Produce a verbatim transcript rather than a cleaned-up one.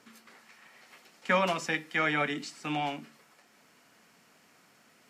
今日の説教より質問。